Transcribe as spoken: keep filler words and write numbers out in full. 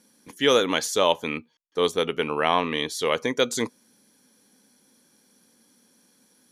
feel that in myself and those that have been around me. So I think that's